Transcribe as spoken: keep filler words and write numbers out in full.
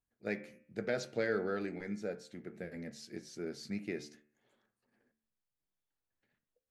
Like the best player rarely wins that stupid thing. It's it's the sneakiest.